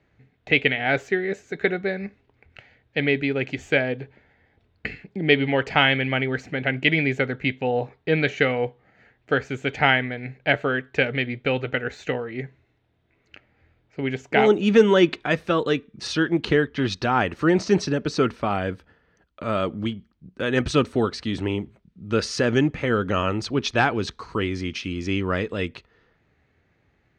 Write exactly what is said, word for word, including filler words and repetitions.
taken as serious as it could have been. And maybe, like you said, maybe more time and money were spent on getting these other people in the show versus the time and effort to maybe build a better story. So we just got... Well, and even, like, I felt like certain characters died. For instance, in episode five, uh, we... In episode four, excuse me, the seven Paragons, which that was crazy cheesy, right? Like,